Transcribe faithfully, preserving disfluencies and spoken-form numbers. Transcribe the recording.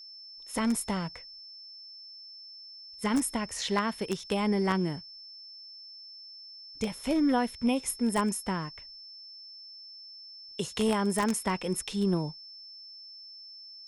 Samstag. Samstags schlafe ich gerne lange. Der Film läuft nächsten Samstag. Ich gehe am Samstag ins Kino.